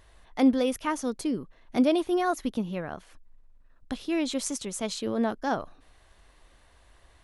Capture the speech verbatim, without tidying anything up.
and Blaze Castle too, and anything else we can hear of. But here is your sister says she will not go.